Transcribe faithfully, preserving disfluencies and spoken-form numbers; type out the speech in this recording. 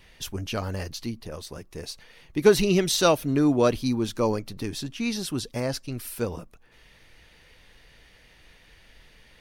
when John adds details like this, because he himself knew what he was going to do. So Jesus was asking Philip